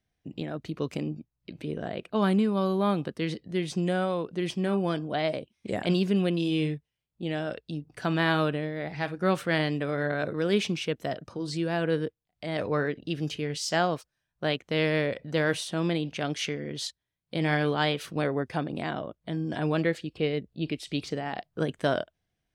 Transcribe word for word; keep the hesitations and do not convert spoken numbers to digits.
you know, people can be like, oh, I knew all along, but there's there's no there's no one way. Yeah. And even when you you know you come out or have a girlfriend or a relationship that pulls you out of the, or even to yourself, like there there are so many junctures in our life where we're coming out. And I wonder if you could you could speak to that, like the